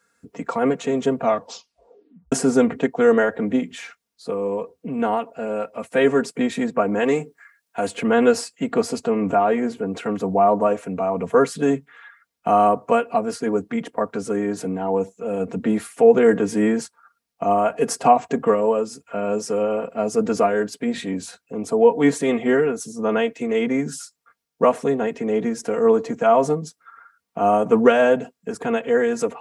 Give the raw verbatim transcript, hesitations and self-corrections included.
the climate change impacts. This is in particular American beach. So not a, a favored species by many, has tremendous ecosystem values in terms of wildlife and biodiversity. Uh, but obviously with beach bark disease and now with uh, the beef foliar disease, uh, it's tough to grow as as a, as a desired species. And so what we've seen here, this is the nineteen eighties, roughly nineteen eighties to early two thousands. Uh, the red is kind of areas of